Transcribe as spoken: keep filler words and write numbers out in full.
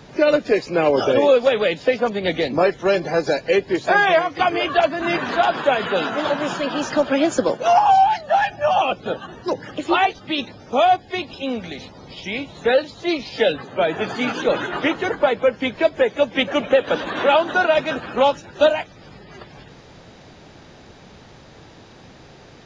Politics nowadays. No, wait, wait, say something again. My friend has an eighty something. Hey, how come he doesn't need subtitles? Well, obviously he's comprehensible. No, I'm not. Look, if he... I speak perfect English. She sells seashells by the seashore. Peter Piper, pick a peck of pickled peppers. Round the ragged rocks, the ragged...